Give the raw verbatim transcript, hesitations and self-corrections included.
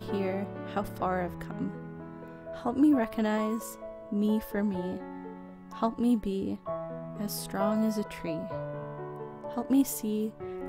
hear how far I've come. Help me recognize me for me. Help me be as strong as a tree. Help me see